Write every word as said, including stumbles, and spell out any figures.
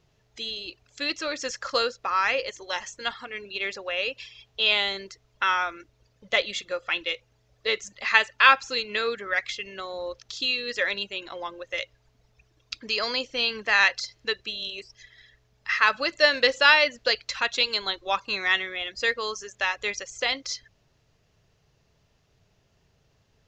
the food source is close by, it's less than one hundred meters away, and um, that you should go find it. It has absolutely no directional cues or anything along with it. The only thing that the bees have with them, besides like touching and like walking around in random circles, is that there's a scent